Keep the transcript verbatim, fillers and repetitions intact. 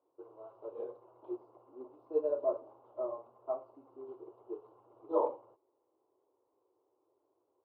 Is, would you say that about um, Kalski too? No.